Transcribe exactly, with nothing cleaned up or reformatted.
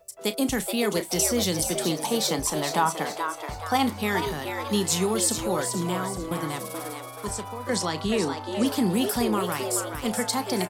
that interfere with decisions between patients and their doctor. Planned Parenthood needs your support now more than ever. With supporters like you, we can reclaim our rights and protect and